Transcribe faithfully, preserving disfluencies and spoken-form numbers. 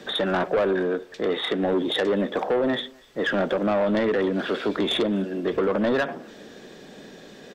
en la cual eh, se movilizarían estos jóvenes. Es una Tornado negra y una Suzuki cien de color negra.